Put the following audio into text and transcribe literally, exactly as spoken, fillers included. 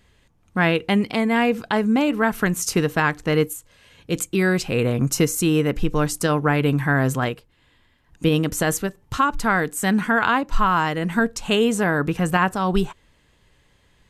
Right. And and I've I've made reference to the fact that it's it's irritating to see that people are still writing her as like being obsessed with Pop-Tarts and her iPod and her taser because that's all we have.